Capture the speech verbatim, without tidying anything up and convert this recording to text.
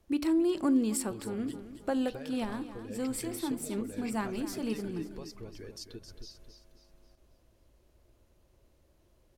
बिथांनि उननि सावथुन पल्लक्कीआ जौसे सानसिम मोजाङै सोलिदोंमोन।